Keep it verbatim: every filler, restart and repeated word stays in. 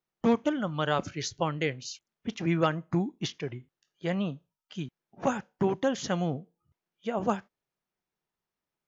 total number of respondents which we want to study, यानी कि वह टोटल समूह या वह